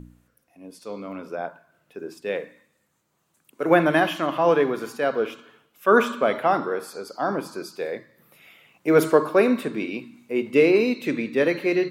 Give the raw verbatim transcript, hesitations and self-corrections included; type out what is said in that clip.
and is still known as that to this day. But when the national holiday was established first by Congress as Armistice Day, it was proclaimed to be a day to be dedicated